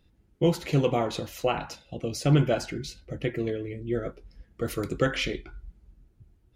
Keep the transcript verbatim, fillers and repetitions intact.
Most kilobars are flat, although some investors, particularly in Europe, prefer the brick shape.